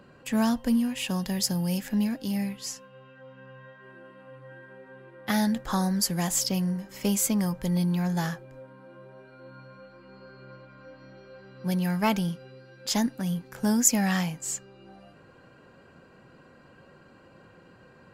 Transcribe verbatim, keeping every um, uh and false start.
dropping your shoulders away from your ears, and palms resting facing open in your lap. When you're ready, gently close your eyes.